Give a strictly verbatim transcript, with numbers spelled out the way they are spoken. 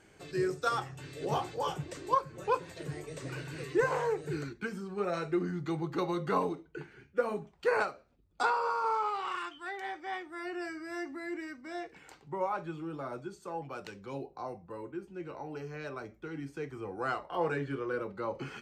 Do you stop? What? What? What? What? Yeah! This is what I knew he was gonna become a goat. No cap. Ah! Bring that back, bring that back, bring that back. Bro, I just realized this song about to go out, bro. This nigga only had like thirty seconds of rap. Oh, they should have let him go.